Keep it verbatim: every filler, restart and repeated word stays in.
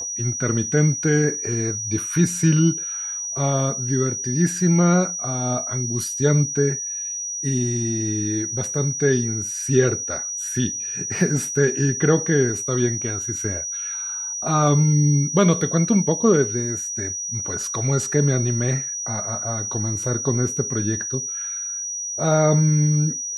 intermitente, eh, difícil, uh, divertidísima, uh, angustiante y bastante incierta, sí. Este, y creo que está bien que así sea. Am, bueno, te cuento un poco de, de este, pues, cómo es que me animé a, a- a comenzar con este proyecto. Am,